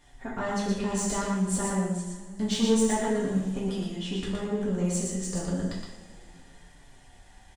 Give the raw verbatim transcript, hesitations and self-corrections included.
Her eyes were cast down in silence, and she was evidently thinking as she toyed with the laces of his doublet.